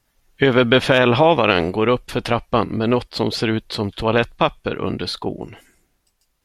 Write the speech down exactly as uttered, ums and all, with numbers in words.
Överbefälhavaren går upp för trappan med något som ser ut som toalettpapper under skon.